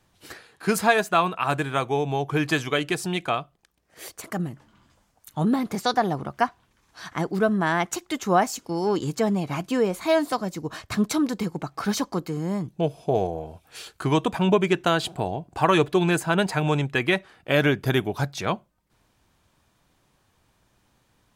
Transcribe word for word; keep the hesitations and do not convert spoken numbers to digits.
그 사이에서 나온 아들이라고 뭐 글재주가 있겠습니까? 잠깐만, 엄마한테 써달라고 그럴까? 아, 우리 엄마 책도 좋아하시고 예전에 라디오에 사연 써가지고 당첨도 되고 막 그러셨거든. 오호, 그것도 방법이겠다 싶어 바로 옆 동네 사는 장모님 댁에 애를 데리고 갔죠.